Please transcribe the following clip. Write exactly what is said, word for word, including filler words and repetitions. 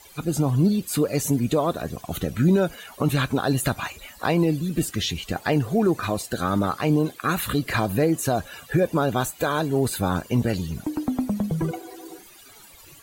gab es noch nie zu essen wie dort, also auf der Bühne, und wir hatten alles dabei. Eine Liebesgeschichte, ein Holocaust-Drama, einen Afrika-Wälzer. Hört mal, was da los war in Berlin.